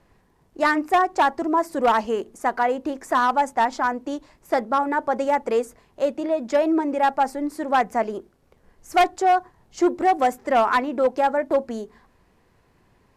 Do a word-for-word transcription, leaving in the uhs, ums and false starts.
यांचा चातुर्मास सुरू आहे। सकाळी ठीक सहा वाजता शांती सद्भावना पदयात्रेस येथील जैन मंदिरापासून सुरुवात झाली। स्वच्छ शुभ्र वस्त्र आणि डोक्यावर टोपी